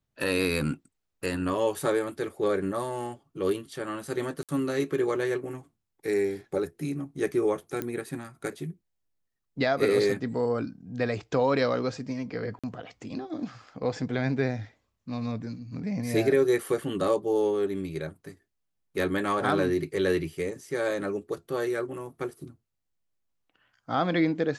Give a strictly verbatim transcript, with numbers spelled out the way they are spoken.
Eh, eh, no, o sea, obviamente los jugadores no, los hinchas no necesariamente son de ahí, pero igual hay algunos eh, palestinos, ya que hubo harta migración acá a Chile. Ya, pero, o sea, Eh, tipo, de la historia o algo así tiene que ver con Palestino, o simplemente no, no, ti- no tiene ni sí, idea. creo que fue fundado por inmigrantes, y al menos ahora en Ah, la, diri- en la dirigencia, en algún puesto hay algunos palestinos. ah, mira qué interesante.